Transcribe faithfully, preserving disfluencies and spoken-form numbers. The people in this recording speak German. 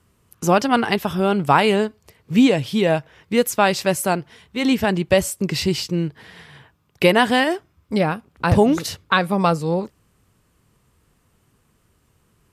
sollte man einfach hören, weil wir hier, wir zwei Schwestern, wir liefern die besten Geschichten generell. Ja. Punkt. Einfach mal so.